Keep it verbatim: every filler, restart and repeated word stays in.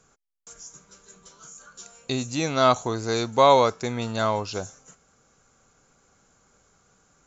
иди нахуй заебала ты меня уже